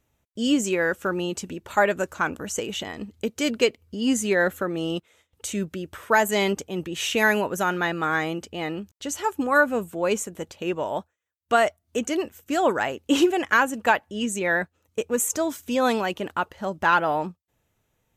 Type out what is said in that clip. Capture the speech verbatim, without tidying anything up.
easier for me to be part of the conversation. It did get easier for me to be present and be sharing what was on my mind and just have more of a voice at the table. But it didn't feel right. Even as it got easier, it was still feeling like an uphill battle.